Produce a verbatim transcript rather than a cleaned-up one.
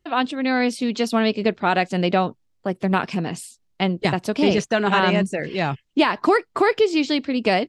of entrepreneurs who just want to make a good product and they don't like, they're not chemists and yeah, that's okay. They just don't know how um, to answer. Yeah. Yeah. Cork, cork is usually pretty good.